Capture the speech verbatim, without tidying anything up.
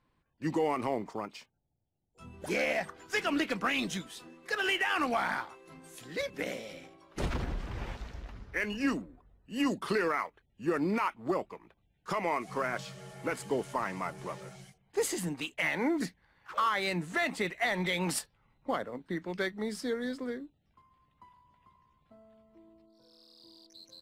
You go on home, Crunch. Yeah, think I'm licking brain juice. Gonna lay down a while. Sleepy. And you, you clear out. You're not welcomed. Come on, Crash. Let's go find my brother. This isn't the end. I invented endings. Why don't people take me seriously?